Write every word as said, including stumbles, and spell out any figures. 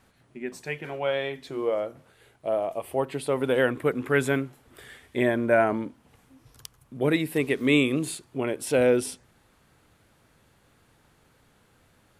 He gets taken away to a, a fortress over there and put in prison. And um, what do you think it means when it says